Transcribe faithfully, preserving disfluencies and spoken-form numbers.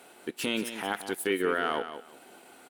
The Kings have to figure out